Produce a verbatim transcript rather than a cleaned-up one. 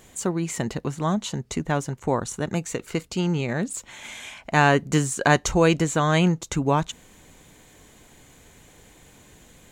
So recent. It was launched in two thousand four, so that makes it fifteen years. Uh, des- a toy designed to watch